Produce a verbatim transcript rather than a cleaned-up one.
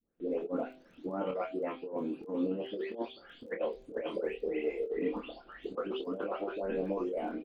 eh, bueno, una relación con, con un efecto, pero, pero hombre, eh, pues poner la cosa de memoria